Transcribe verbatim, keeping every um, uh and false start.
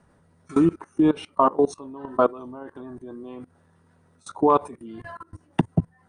Reef fish are also known by the American Indian name "squattegee".